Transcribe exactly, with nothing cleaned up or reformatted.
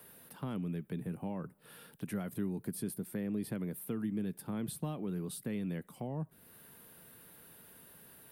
time when they've been hit hard. The drive-thru will consist of families having a thirty-minute time slot where they will stay in their car